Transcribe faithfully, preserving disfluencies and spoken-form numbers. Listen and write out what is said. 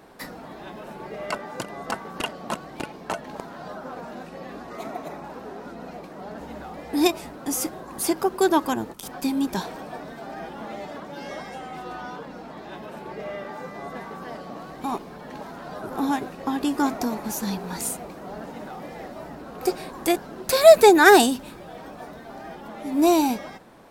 え、せ、せっかくだから着てみた。あ、あ、ありがとうございます。て、て、照れてない？ねえ。